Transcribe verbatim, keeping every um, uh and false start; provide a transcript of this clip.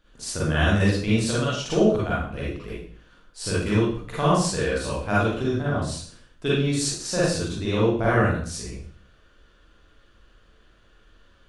It's the man there's been so much talk about lately, Sir Gilbert Carstairs of Hathercleugh House, the new successor to the old baronetcy.